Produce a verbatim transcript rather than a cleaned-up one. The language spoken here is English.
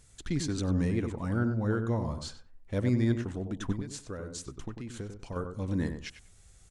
Its pieces are made of iron wire gauze, having the interval between its threads the twenty-fifth part of an inch.